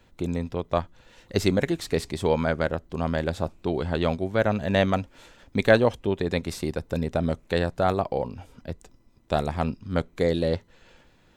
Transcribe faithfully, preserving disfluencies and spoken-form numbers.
niin tuota, esimerkiksi Keski-Suomeen verrattuna meillä sattuu ihan jonkun verran enemmän, mikä johtuu tietenkin siitä, että niitä mökkejä täällä on. Et täällähän mökkeilee